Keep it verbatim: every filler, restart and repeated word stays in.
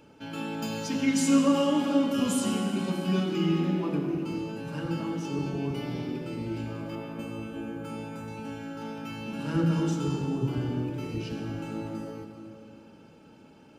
Ce qui sera impossible de fleurir les mois de mai, printemps se rôle déjà. Printemps se rôle déjà.